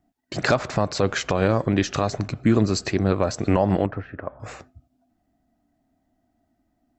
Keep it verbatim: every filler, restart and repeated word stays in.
Die Kraftfahrzeugsteuer und die Straßengebührensysteme weisen enorme Unterschiede auf.